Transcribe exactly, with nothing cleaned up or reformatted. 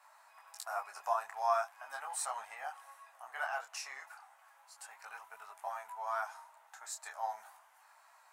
uh, with the bind wire. And then also on here I'm going to add a tube. Let's take a little bit of the bind wire, twist it on